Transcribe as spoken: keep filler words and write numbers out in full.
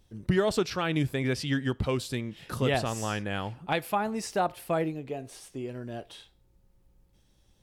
But you're also trying new things. I see you're, you're posting clips yes. online now. I finally stopped fighting against the internet